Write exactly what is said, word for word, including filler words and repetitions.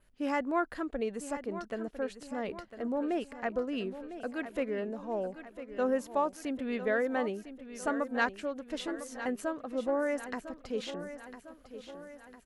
He had more company the second than the first night, and will make, I believe, a good figure in the whole, though his faults seem to be very many, some of natural deficience, and some of laborious affectation.